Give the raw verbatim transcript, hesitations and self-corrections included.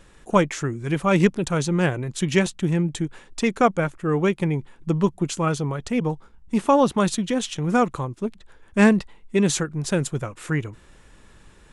quite true that if I hypnotize a man and suggest to him to take up after awakening the book which lies on my table, he follows my suggestion without conflict, and, in a certain sense, without freedom.